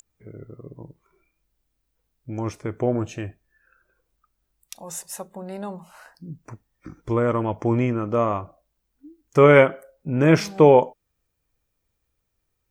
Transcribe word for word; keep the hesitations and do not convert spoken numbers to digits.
možete pomoći. Osim sa puninom. Playeroma punina, da. To je nešto